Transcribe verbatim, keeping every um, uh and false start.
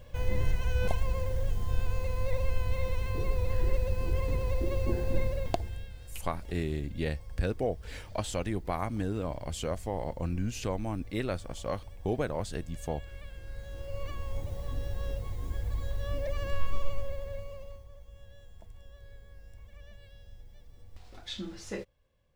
fra øh, ja, Padborg. Og så er det jo bare med at, at sørge for at, at nyde sommeren ellers, og så håber jeg da også, at I får nummer seks.